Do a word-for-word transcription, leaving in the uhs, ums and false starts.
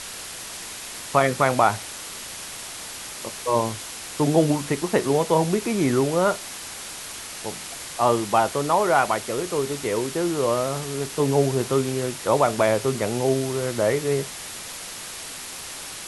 Khoan khoan bà. Ờ, tôi ngu thì có thiệt luôn á, tôi không biết cái gì luôn á. Ừ, bà tôi nói ra bà chửi tôi tôi chịu chứ, ờ, tôi ngu thì tôi chỗ bạn bè tôi nhận ngu để